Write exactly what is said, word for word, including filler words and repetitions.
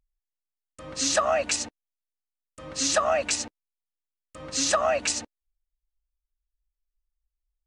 Zoinks! Zoinks! Zoinks!